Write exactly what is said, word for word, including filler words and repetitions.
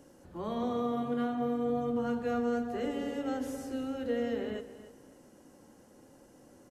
Om Namo Bhagavate Vasudevaya.